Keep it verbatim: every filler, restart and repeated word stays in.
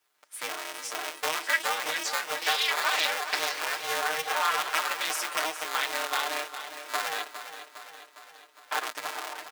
Feelings like